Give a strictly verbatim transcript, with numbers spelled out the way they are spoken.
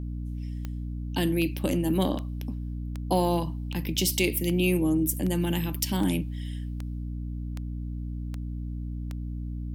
and re-putting them up, or I could just do it for the new ones, and then when I have time,